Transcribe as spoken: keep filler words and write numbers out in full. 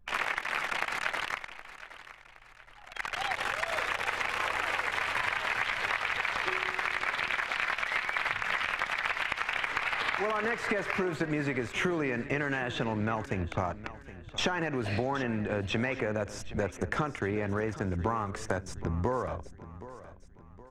Well, our next guest proves that music is truly an international melting pot. Shinehead was born in uh, Jamaica, that's, that's the country, and raised in the Bronx, that's the borough.